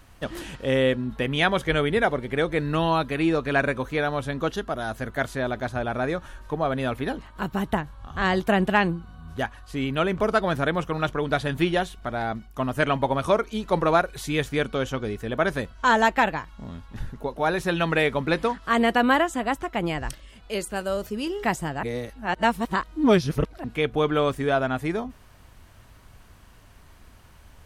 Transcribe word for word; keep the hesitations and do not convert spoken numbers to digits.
Eh, temíamos que no viniera porque creo que no ha querido que la recogiéramos en coche para acercarse a la casa de la radio. ¿Cómo ha venido al final? A pata, ah. al tran-tran. Ya, si no le importa, comenzaremos con unas preguntas sencillas para conocerla un poco mejor y comprobar si es cierto eso que dice. ¿Le parece? A la carga. ¿Cuál es el nombre completo? Ana Tamara Sagasta Cañada. Estado civil. Casada. ¿Qué, ¿Qué pueblo o ciudad ha nacido?